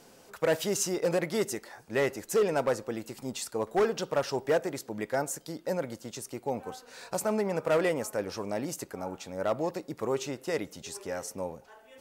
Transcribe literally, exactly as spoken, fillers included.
К профессии энергетик. Для этих целей на базе Политехнического колледжа прошел пятый республиканский энергетический конкурс. Основными направлениями стали журналистика, научные работы и прочие теоретические основы.